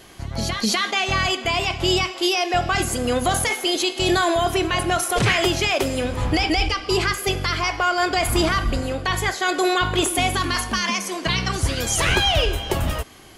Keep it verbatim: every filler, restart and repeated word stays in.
Já, já dei a ideia que aqui é meu boizinho. Você finge que não ouve, mas meu som é ligeirinho. Ne nega pirracenta tá rebolando esse rabinho. Tá se achando uma princesa, mas parece um dragãozinho. Sai!